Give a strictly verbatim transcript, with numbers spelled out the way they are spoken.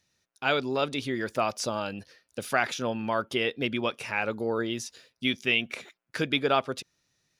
I would love to hear your thoughts on the fractional market, maybe what categories you think could be good opportunities.